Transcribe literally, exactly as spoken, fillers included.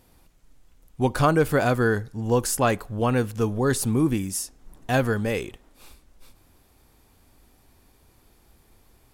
Wakanda Forever looks like one of the worst movies ever made.